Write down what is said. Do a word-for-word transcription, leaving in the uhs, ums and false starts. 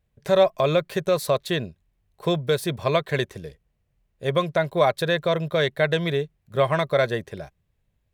ଏଥର ଅଲକ୍ଷିତ ସଚିନ୍ ଖୁବ୍ ବେଶୀ ଭଲ ଖେଳିଥିଲେ ଏବଂ ତାଙ୍କୁ ଆଚରେକର୍‌ଙ୍କ ଏକାଡେମୀରେ ଗ୍ରହଣ କରାଯାଇଥିଲା ।